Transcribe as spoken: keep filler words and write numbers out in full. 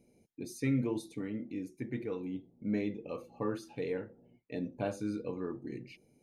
The single string is typically made of horsehair and passes over a bridge.